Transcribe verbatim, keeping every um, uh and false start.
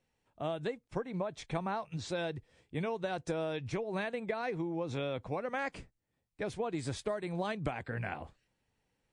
Uh, they've pretty much come out and said, you know, that uh, Joel Lanning guy who was a quarterback? Guess what? He's a starting linebacker now.